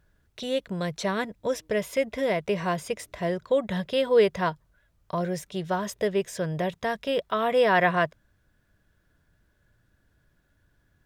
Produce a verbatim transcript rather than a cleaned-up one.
कि एक मचान उस प्रसिद्ध ऐतिहासिक स्थल को ढँके हुए था और उसकी वास्तविक सुंदरता के आड़े आ रहा।